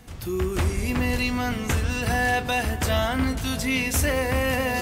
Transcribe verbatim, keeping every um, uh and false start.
तू ही मेरी मंजिल है, पहचान तुझी से।